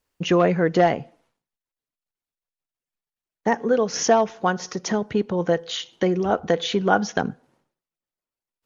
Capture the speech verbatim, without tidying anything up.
enjoy her day. That little self wants to tell people that they love, that she loves them.